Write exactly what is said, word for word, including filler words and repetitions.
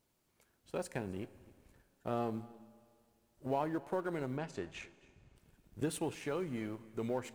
So that's kind of neat. Um, while you're programming a message, this will show you the Morse